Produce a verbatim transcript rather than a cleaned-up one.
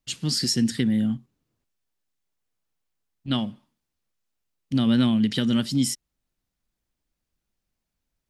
Je pense que Sentry est meilleur. Non. Non, bah non, les pierres de l'infini, c'est